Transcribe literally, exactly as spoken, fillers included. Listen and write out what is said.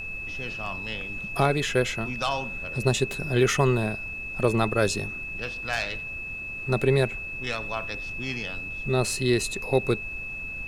А вишеша значит лишенное разнообразия. Например, у нас есть опыт